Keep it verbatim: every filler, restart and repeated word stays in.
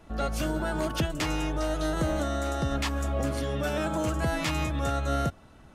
Dazu memur candi mana, ujung memur naik mana.